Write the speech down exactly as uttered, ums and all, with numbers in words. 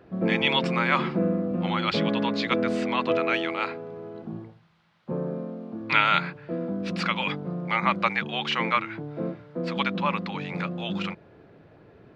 根に持つなよ。お前は仕事と違ってスマートじゃないよな。ああ、ふつかごマンハッタンでオークションがある。そこでとある盗品がオークション